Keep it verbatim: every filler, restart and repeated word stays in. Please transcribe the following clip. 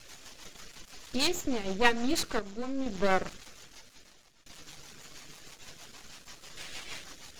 Песня «Я Мишка Гумми Бер».